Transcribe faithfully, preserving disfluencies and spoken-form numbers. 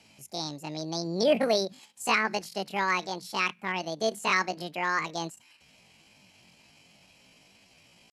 games. I mean, they nearly salvaged a draw against Shakhtar. They did salvage a draw against